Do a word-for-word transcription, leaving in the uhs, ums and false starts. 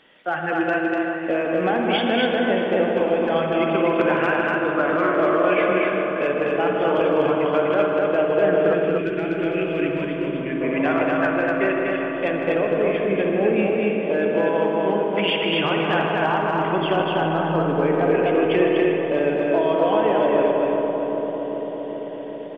صحنه بودن. من بیشتر از آنجایی که واقع هست و برای آرایشون به سمت آقای روحانی خواهی رفت، در واقع انصرافشون رو به سمت آقای قالیبافی می‌بینم. از نظر که انصراف ایشون به نوعی با اون پیش‌بینی‌های نسل خود شاید چندان سازگاری نداره، چون که آرای